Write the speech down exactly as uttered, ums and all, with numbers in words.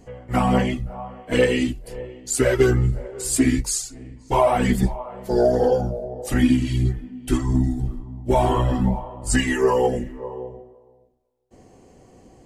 nine, eight, seven, six, five, four, three, two, one, zero.